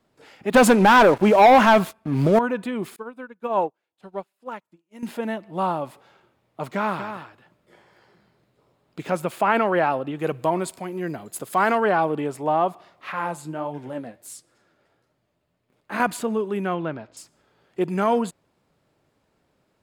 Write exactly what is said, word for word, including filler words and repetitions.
It doesn't matter. We all have more to do, further to go, to reflect the infinite love of God. Because the final reality, you get a bonus point in your notes, the final reality is love has no limits. Absolutely no limits. It knows